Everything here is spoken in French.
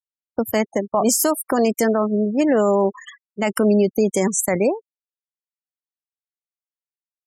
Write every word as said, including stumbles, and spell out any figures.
en fait. Bon. Mais sauf qu'on était dans une ville où la communauté était installée.